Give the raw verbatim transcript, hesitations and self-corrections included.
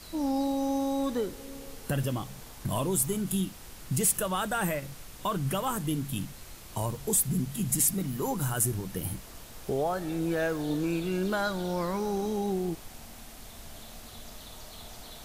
ऊद। तर्जमा, और उस दिन की जिसका वादा है, और गवाह दिन की, और उस दिन की जिसमें लोग हाजिर होते हैं। वल यौमिल मौऊद।